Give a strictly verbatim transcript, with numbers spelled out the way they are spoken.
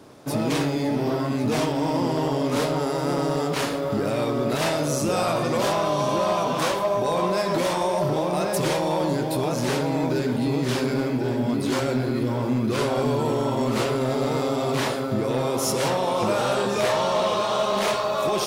ایمان دارم یه زهرا با نگاه و عطای تو زندگی ما جریان دارم یا سار الله خوش